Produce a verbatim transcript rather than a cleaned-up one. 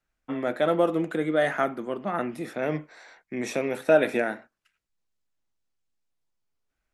اما كان برضو ممكن اجيب اي حد برضو عندي، فاهم؟ مش هنختلف يعني.